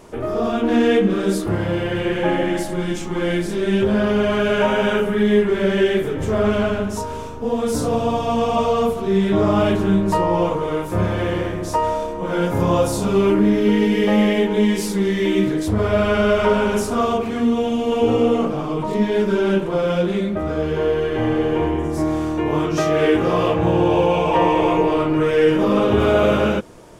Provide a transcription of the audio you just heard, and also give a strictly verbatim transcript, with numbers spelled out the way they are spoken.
The nameless grace which waves in every raven trance, or softly lightens o'er her face, where thoughts serenely sweet express how pure, how dear their dwelling place. One shade the more, one ray the less.